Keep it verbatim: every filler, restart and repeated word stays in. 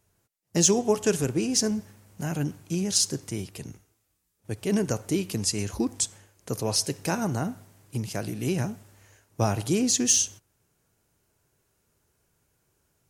En zo wordt er verwezen naar een eerste teken. We kennen dat teken zeer goed, dat was te Kana in Galilea, waar Jezus